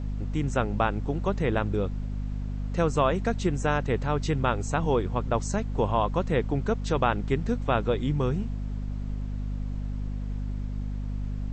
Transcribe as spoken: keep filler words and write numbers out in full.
tin rằng bạn cũng có thể làm được. Theo dõi các chuyên gia thể thao trên mạng xã hội hoặc đọc sách của họ có thể cung cấp cho bạn kiến thức và gợi ý mới.